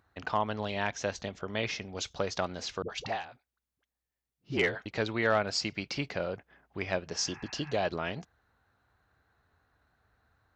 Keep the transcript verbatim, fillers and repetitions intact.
and commonly accessed information was placed on this first tab. Here, because we are on a C P T code, we have the C P T guidelines,